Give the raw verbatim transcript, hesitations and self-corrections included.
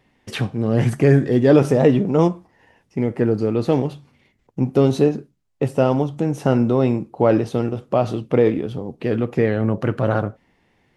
De hecho, no es que ella lo sea y yo no, sino que los dos lo somos. Entonces, estábamos pensando en cuáles son los pasos previos o qué es lo que debe uno preparar